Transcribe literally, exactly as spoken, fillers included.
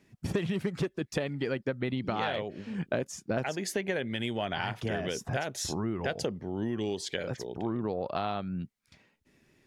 They didn't even get the ten, get like the mini buy. Yeah, that's that's at least they get a mini one after, guess, but that's, that's brutal. That's a brutal schedule. That's brutal. Um,